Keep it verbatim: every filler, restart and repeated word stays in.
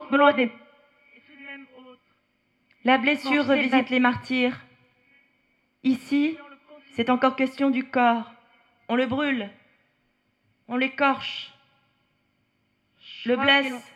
La blessure revisite les martyrs. Ici, c'est encore question du corps. On le brûle, on l'écorche, le blesse.